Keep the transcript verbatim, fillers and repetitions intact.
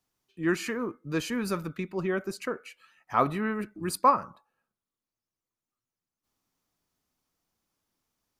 your shoe, the shoes of the people here at this church? How do you re- respond?